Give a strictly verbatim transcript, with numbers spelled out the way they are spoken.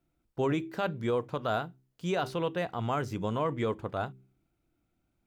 পৰীক্ষাত ব্যৰ্থতা কি আচলতে আমাৰ জীৱনৰ ব্যৰ্থতা?